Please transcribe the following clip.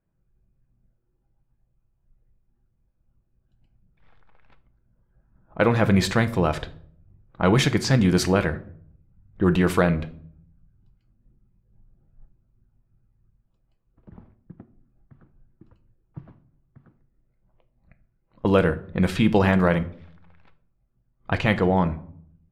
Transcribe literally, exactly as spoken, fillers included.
I don't have any strength left. I wish I could send you this letter. Your dear friend. A letter in a feeble handwriting. I can't go on.